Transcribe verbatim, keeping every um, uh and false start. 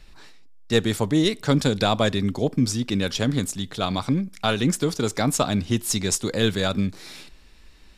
Der B V B könnte dabei den Gruppensieg in der Champions League klarmachen, allerdings dürfte das Ganze ein hitziges Duell werden.